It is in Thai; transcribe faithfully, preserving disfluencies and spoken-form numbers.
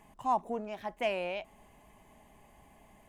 ขอบคุณไงคะเจ๊